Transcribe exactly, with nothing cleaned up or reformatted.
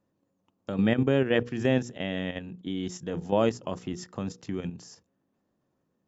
A member represents and is the voice of his constituents.